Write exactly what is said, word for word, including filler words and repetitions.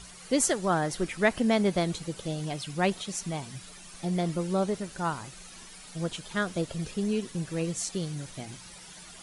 This it was which recommended them to the king as righteous men, and men beloved of God, on which account they continued in great esteem with him.